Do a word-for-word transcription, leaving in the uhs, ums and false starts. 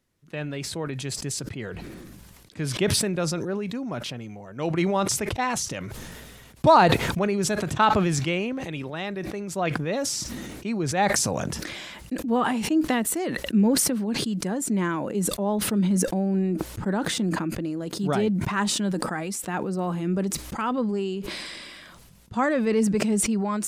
then they sort of just disappeared. Because Gibson doesn't really do much anymore. Nobody wants to cast him. But when he was at the top of his game and he landed things like this, he was excellent. Well, I think that's it. Most of what he does now is all from his own production company. Like he right. did Passion of the Christ. That was all him. But it's probably... Part of it is because he wants